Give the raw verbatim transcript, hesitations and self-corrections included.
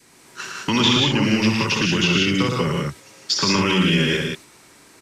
Но на сегодня мы уже прошли большие этапы становления